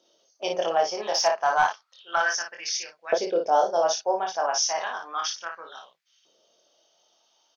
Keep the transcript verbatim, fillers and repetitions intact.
Entre la gent de certa edat, la desaparició quasi total de les pomes de la cera al nostre Rodal.